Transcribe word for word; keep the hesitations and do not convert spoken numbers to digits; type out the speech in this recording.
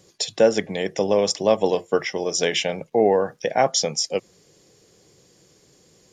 to designate the lowest level of virtualization or the absence of